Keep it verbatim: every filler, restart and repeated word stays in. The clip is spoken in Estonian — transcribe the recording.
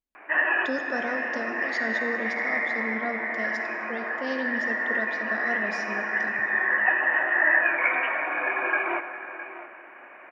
Turba raudtee on osa suurest Haapsalu raudteest, projekteerimisel tuleb seda arvesse võtta.